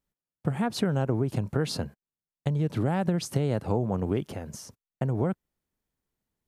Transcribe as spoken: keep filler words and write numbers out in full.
Perhaps you're not a weekend person, and you'd rather stay at home on weekends and work